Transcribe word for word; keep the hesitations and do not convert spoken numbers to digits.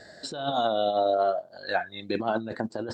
بس آآ يعني بما إنّك أنت